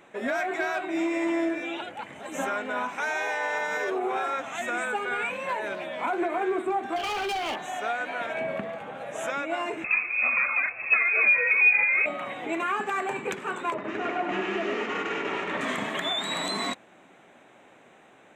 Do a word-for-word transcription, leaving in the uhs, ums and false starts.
يا جميل سنة حلوة سنة علو علو صوت أعلى سنة سنة ينعاد عليك محمد.